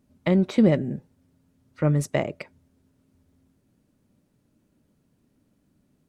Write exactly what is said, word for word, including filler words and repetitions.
and to him from his bag.